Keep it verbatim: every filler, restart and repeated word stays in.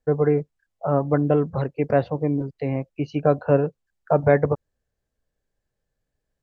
बड़े बड़े बंडल भर के पैसों के मिलते हैं, किसी का घर का बेड